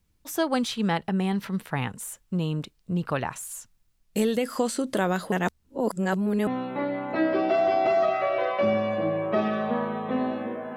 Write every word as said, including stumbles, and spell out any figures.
Also when she met a man from France named Nicolas. Él dejó su trabajo.